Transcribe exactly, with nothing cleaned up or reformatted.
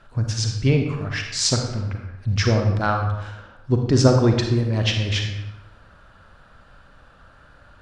glimpses of being crushed, sucked under, and drawn down, looked as ugly to the imagination